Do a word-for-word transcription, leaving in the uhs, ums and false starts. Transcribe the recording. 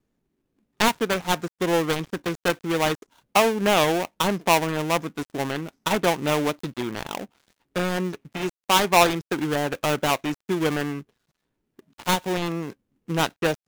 after they have this little arrangement, they start to realize, oh no, I'm falling in love with this woman. I don't know what to do now. And these five volumes that we read are about these two women tackling not just